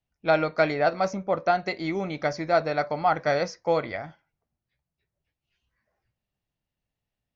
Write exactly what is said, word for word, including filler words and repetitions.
La localidad más importante y única ciudad de la comarca es Coria.